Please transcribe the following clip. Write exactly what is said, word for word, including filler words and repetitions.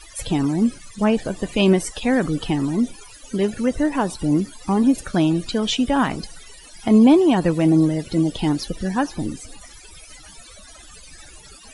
Cameron, wife of the famous Caribou Cameron, lived with her husband on his claim till she died, and many other women lived in the camps with their husbands.